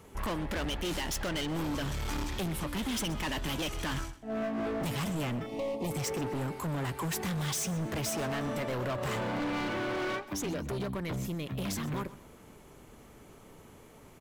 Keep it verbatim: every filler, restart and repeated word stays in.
Comprometidas con el mundo, enfocadas en cada trayecto. The Guardian le describió como la costa más impresionante de Europa. Si lo tuyo con el cine es amor